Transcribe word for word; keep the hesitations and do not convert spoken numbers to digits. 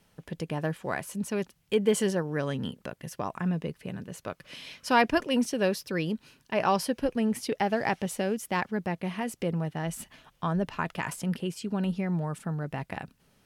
put together for us. And so it's, it, this is a really neat book as well. I'm a big fan of this book. So I put links to those three. I also put links to other episodes that Rebecca has been with us on the podcast in case you want to hear more from Rebecca.